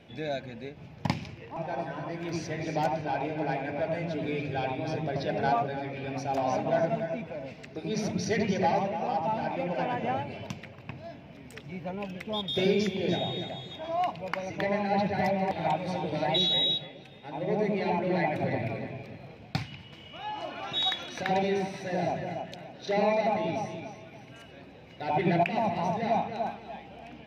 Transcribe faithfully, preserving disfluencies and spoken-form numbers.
दे आके दे सेट के बाद खिलाड़ियों को लाइन अप करते हैं, चूंकि खिलाड़ियों से परिचय प्राप्त करेंगे टीएम साहब, तो इस सेट के बाद आप खिलाड़ियों को लाइन अप तेईस अनुरोध है कि आप लोग लाइन अप करेंगे। सर्विस चौदह तीस, काफी लंबा फासला